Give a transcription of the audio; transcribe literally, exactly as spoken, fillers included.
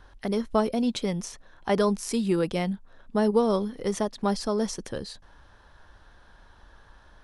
and if by any chance I don't see you again, my will is at my solicitor's.